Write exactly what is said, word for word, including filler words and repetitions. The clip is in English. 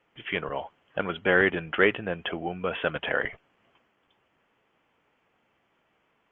funeral and was buried in Drayton and Toowoomba Cemetery.